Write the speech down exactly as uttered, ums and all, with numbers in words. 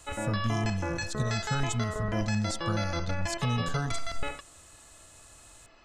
for being me. It's going to encourage me for building this brand, and it's going to encourage